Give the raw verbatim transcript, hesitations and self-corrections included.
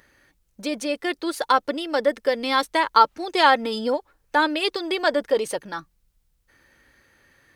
जे जेकर तुस अपनी मदद करने आस्तै आपूं त्यार नेईं ओ, तां में तुं'दी मदद करी सकनां।